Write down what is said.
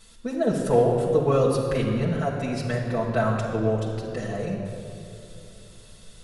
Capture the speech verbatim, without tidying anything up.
With no thought for the world's opinion had these men gone down to the water today.